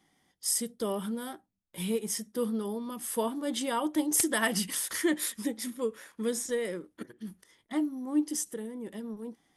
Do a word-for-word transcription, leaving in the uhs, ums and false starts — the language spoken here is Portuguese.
se torna re- se tornou uma forma de autenticidade. Tipo, você é muito estranho, é muito